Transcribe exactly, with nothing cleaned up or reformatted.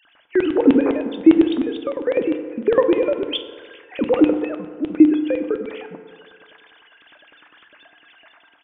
Here's one man to be dismissed already, and there will be others, and one of them will be the favored man.